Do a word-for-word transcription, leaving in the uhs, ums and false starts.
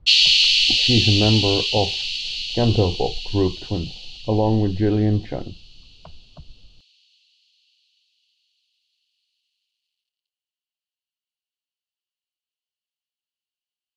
He is a member of Cantopop Group Twins, along with Jillian Chung.